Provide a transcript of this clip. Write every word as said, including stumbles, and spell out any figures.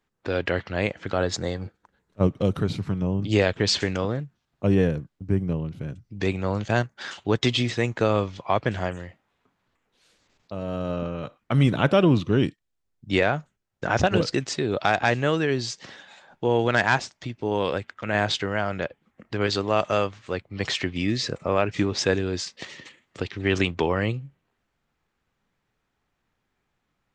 the Dark Knight. I forgot his name. Uh, uh, Christopher Nolan. Yeah, Christopher Nolan. Oh yeah, big Nolan fan. Big Nolan fan. What did you think of Oppenheimer? Uh, I mean, I thought it was great. Yeah, I thought it was What? good too. I I know there's well, when I asked people, like when I asked around, uh, there was a lot of like mixed reviews. A lot of people said it was like really boring.